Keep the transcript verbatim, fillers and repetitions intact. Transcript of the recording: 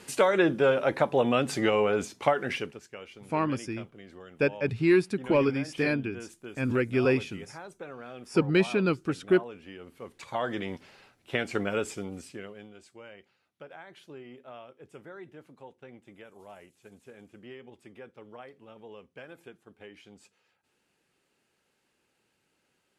Started uh, a couple of months ago as partnership discussions. Pharmacy that adheres to you know, quality standards this, this and regulations. It has been around for Submission a while, of prescription of, of targeting cancer medicines, you know, in this way. But actually, uh, it's a very difficult thing to get right, and to, and to be able to get the right level of benefit for patients